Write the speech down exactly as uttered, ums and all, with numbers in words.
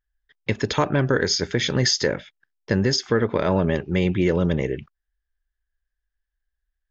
If the top member is sufficiently stiff, then this vertical element may be eliminated.